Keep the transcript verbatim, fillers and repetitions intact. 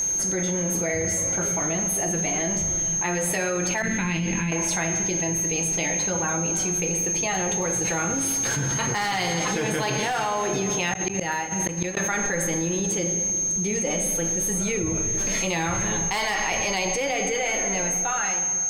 Bridget and Square's performance as a band, I was so terrified. I was trying to convince the bass player to allow me to face the piano towards the drums. And he was like, no, you can't do that. He's like, you're the front person. You need to do this. Like, this is you, you know? And I, and I did, I did it, and it was fine.